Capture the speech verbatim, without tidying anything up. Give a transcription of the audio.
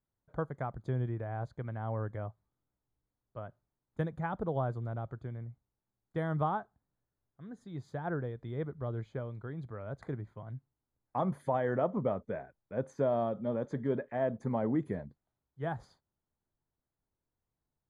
Perfect opportunity to ask him an hour ago, but didn't capitalize on that opportunity. Darren Vaught, I'm going to see you Saturday at the Avett Brothers show in Greensboro. That's going to be fun. I'm fired up about that. That's uh, no, that's a good add to my weekend. Yes.